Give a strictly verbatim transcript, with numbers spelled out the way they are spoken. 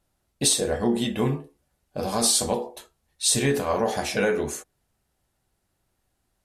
Iserreḥ ugidun, dɣa ṣṣbeṭ srid ɣer uḥacraruf.